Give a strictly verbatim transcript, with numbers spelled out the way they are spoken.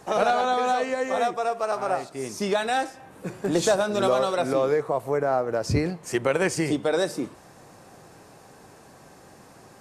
Pará, pará, pará, ahí, ahí, pará, pará, pará, pará. Si ganás, le estás dando una lo, mano a Brasil. Lo dejo afuera a Brasil. Si perdés, sí. Si perdés, sí.